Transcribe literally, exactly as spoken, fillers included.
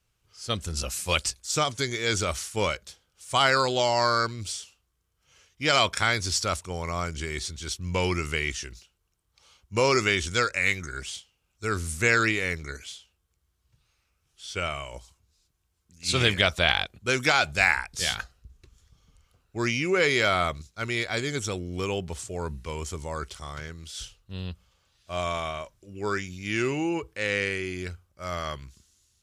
Something's afoot. Something is afoot. Fire alarms. You got all kinds of stuff going on, Jason. Just motivation. Motivation. They're angers. They're very angers. So. So yeah. They've got that. They've got that. Yeah. Were you a, um, I mean, I think it's a little before both of our times. Mm. Uh, were you a, um,